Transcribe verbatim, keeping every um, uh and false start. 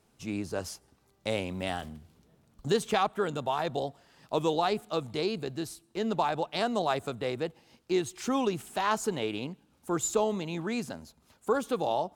Jesus, amen. This chapter in the Bible of the life of David, this in the Bible and the life of David, is truly fascinating for so many reasons. First of all,